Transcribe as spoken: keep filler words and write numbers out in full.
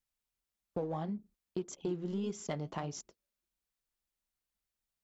For one, it's heavily sanitized.